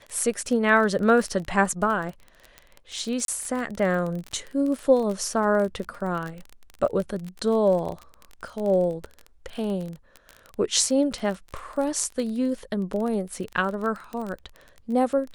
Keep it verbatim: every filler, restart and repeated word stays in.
Sixteen hours at most had passed by. She sat down, too full of sorrow to cry, but with a dull, cold pain, which seemed to have pressed the youth and buoyancy out of her heart, never